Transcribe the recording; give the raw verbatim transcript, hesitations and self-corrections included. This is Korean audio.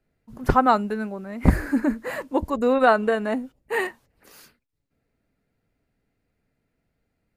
그럼 자면 안 되는 거네. 먹고 누우면 안 되네.